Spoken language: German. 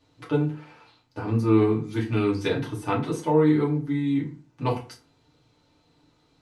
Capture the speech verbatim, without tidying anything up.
drin. Da haben sie sich 'ne sehr interessante Story irgendwie noch